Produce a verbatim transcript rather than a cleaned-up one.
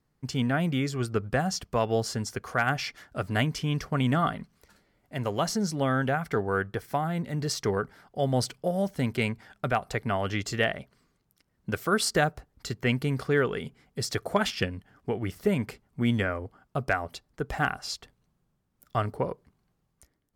nineteen nineties was the best bubble since the crash of nineteen twenty-nine, and the lessons learned afterward define and distort almost all thinking about technology today. The first step to thinking clearly is to question what we think we know about the past." Unquote.